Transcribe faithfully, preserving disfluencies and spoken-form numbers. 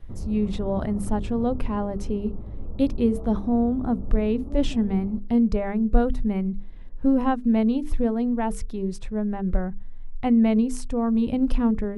As usual in such a locality, it is the home of brave fishermen and daring boatmen who have many thrilling rescues to remember and many stormy encounters